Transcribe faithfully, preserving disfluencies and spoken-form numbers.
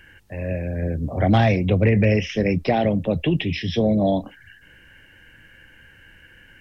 eh, oramai dovrebbe essere chiaro un po' a tutti, ci sono